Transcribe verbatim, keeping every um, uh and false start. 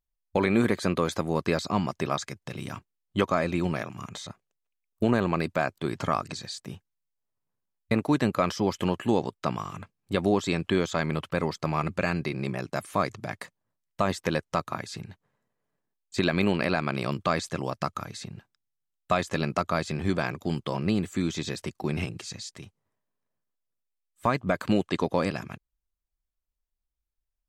Olin yhdeksäntoistavuotias ammattilaskettelija, joka eli unelmaansa. Unelmani päättyi traagisesti. En kuitenkaan suostunut luovuttamaan, ja vuosien työ sai minut perustamaan brändin nimeltä Fight Back, taistele takaisin. Sillä minun elämäni on taistelua takaisin. Taistelen takaisin hyvään kuntoon niin fyysisesti kuin henkisesti. Fight Back muutti koko elämäni.